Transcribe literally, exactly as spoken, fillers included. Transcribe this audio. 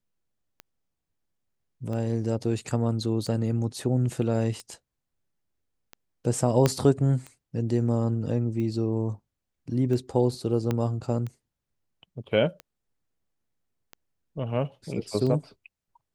weil dadurch kann man so seine Emotionen vielleicht besser ausdrücken, indem man irgendwie so Liebesposts oder so machen kann. Okay. Aha, Was sagst du? interessant.